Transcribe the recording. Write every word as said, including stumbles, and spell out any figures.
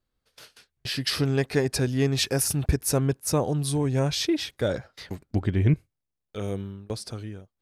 Schick schön lecker italienisch essen, Pizza, Mizza und so. Ja, schisch, geil. Wo, wo geht ihr hin? Ähm, L'Osteria.